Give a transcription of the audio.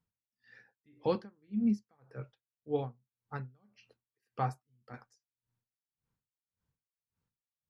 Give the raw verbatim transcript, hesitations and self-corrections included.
The outer rim is battered, worn, and notched with past impacts.